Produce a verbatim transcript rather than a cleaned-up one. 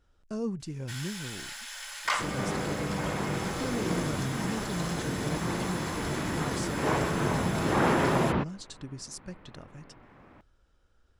Oh dear, no. Much to be suspected of it.